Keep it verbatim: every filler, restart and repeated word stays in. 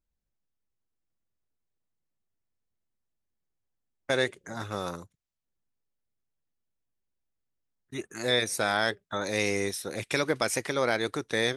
Pero, es que- ajá. Y- Exacto, eso. Es que lo que pasa es que el horario que ustedes